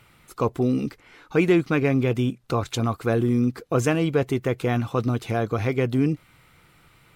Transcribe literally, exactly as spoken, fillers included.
kapunk. Ha idejük megengedi, tartsanak velünk a zenei betéteken Hadnagy Helga hegedűn,